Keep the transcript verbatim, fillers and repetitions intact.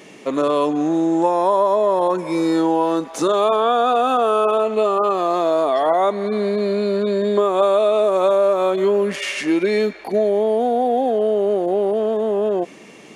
الله وتعالى عما يشركون.